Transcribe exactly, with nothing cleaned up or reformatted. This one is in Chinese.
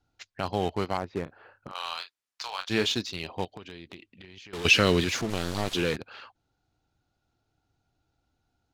然后我会发现，呃，做完这些事情以后，或者临临时有个事儿我就出门了之类的。